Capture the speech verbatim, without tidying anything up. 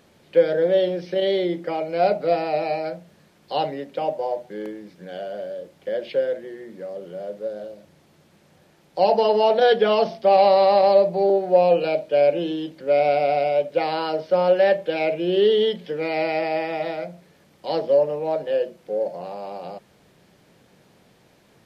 törvényszéken neve, amit abba főznek, keserű a leve. Abba van egy asztal, búval leterítve, gyászal leterítve, azon van egy pohár.